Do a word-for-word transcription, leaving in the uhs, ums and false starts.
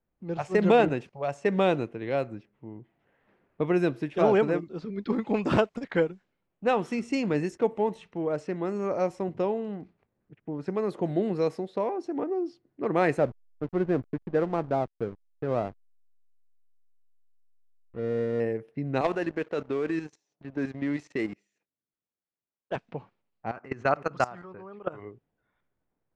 Primeiro A semana de semana, abril. tipo, a semana, tá ligado? Tipo. Mas, por exemplo, se eu te Eu não falar, tu lembro, lembra. eu sou muito ruim com data, cara. Não, sim, sim, mas esse que é o ponto, tipo, as semanas, elas são tão. Tipo, semanas comuns, elas são só semanas normais, sabe? Mas, por exemplo, se eu te der uma data, sei lá, é, final da Libertadores de dois mil e seis. É, pô, A exata impossível data. não lembrar. Tipo,